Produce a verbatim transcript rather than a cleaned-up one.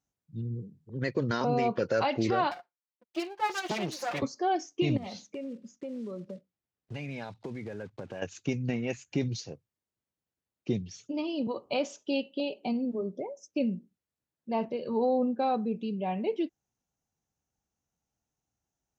उम, मेरे को नाम नहीं अ, पता पूरा। अच्छा किम स्किन कार्दाशियन का स्किम उसका स्किन है, स्किम्स। स्किन स्किन बोलते हैं। नहीं, नहीं आपको भी गलत पता है, स्किन नहीं है, स्किम्स है। स्किम्स। नहीं, वो एस के के एन बोलते हैं, स्किन। दैट वो उनका ब्यूटी ब्रांड है जो